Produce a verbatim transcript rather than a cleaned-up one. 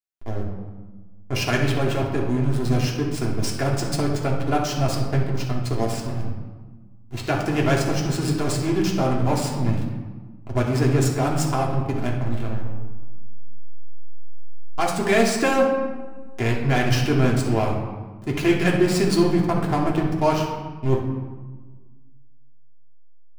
Wahrscheinlich, weil ich auf der Bühne so sehr schwitze, das ganze Zeug dann klatschnass und fängt im Schrank zu rosten. Ich dachte, die Reißverschlüsse sind aus Edelstahl und rosten nicht. Aber dieser hier ist ganz hart und geht einfach nicht auf. Hast du Gäste? Gellt mir eine Stimme ins Ohr. Sie klingt ein bisschen so wie von Kermit dem Frosch, nur